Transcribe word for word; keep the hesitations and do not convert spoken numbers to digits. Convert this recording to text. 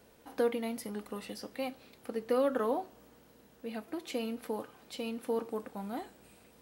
thirty-nine single crochets. Okay, for the third row we have to chain four, chain four போட்டுக்கோங்க.